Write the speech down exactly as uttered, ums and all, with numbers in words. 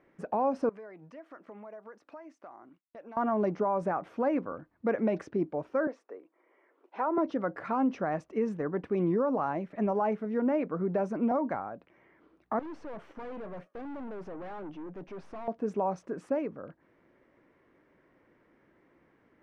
is also very different from whatever it's placed on. It not only draws out flavor, but it makes people thirsty. How much of a contrast is there between your life and the life of your neighbor who doesn't know God? Are you so afraid of offending those around you that your salt has lost its savor?